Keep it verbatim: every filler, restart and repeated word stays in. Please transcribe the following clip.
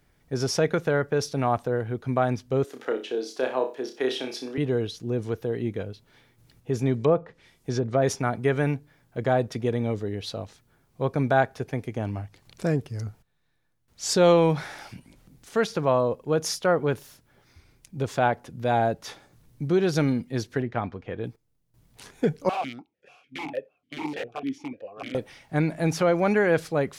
is a psychotherapist and author who combines both approaches to help his patients and readers live with their egos. His new book, His Advice Not Given, A Guide to Getting Over Yourself. Welcome back to Think Again, Mark. Thank you. So, first of all, let's start with the fact that Buddhism is pretty complicated. um, pretty simple, right? And and so I wonder if, like,